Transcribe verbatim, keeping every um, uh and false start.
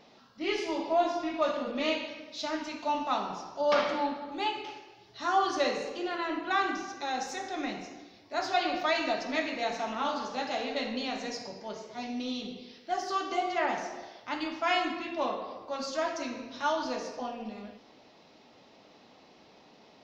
This will cause people to make shanty compounds or to make houses in an unplanned uh, settlement. That's why you find that maybe there are some houses that are even near Zesco Post. I mean, that's so dangerous. And you find people constructing houses on uh,